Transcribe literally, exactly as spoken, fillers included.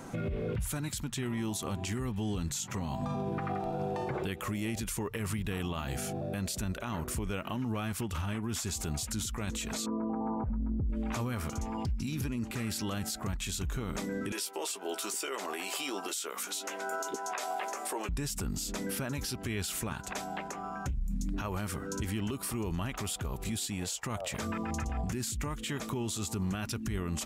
Phenix materials are durable and strong. They're created for everyday life and stand out for their unrivaled high resistance to scratches. However, even in case light scratches occur, it is possible to thermally heal the surface. From a distance, Phenix appears flat. However, if you look through a microscope, you see a structure. This structure causes the matte appearance